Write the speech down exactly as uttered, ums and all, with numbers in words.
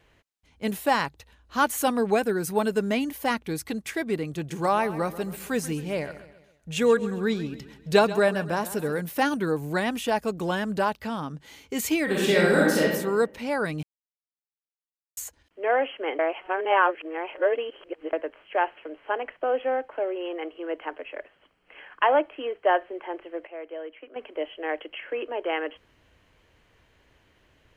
In fact, hot summer weather is one of the main factors contributing to dry, rough, and frizzy hair. Jordan Reed, Dove brand ambassador and founder of Ramshackle Glam dot com, is here to share her tips for repairing nourishment that's stress from sun exposure, chlorine, and humid temperatures. I like to use Dove's Intensive Repair Daily Treatment Conditioner to treat my damaged